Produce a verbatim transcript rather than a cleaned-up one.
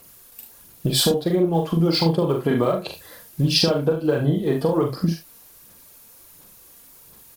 Ils sont également tous deux chanteurs de playback, Vishal Dadlani étant le plus